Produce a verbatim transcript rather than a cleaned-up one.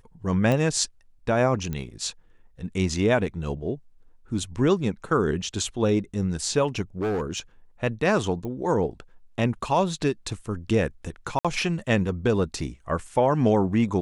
Romanus Diogenes, an Asiatic noble, whose brilliant courage displayed in the Seljuk Wars had dazzled the world and caused it to forget that caution and ability are far more regal